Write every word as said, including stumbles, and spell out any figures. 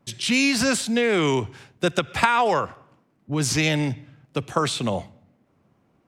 Jesus knew that the power was in the personal.